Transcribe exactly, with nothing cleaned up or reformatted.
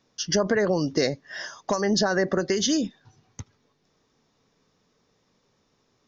Jo pregunte: com ens ha de protegir?